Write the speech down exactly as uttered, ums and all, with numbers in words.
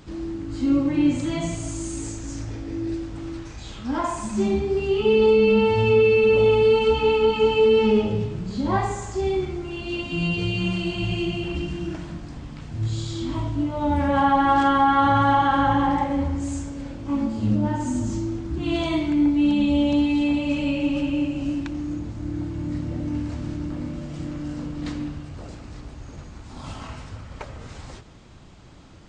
to resist. Trust in me, just in me. Shut your eyes and trust in me.